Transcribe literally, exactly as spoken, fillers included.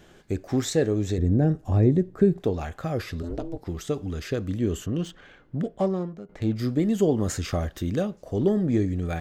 Ve Coursera üzerinden aylık kırk dolar karşılığında bu kursa ulaşabiliyorsunuz. Bu alanda tecrübeniz olması şartıyla Columbia Üniversitesi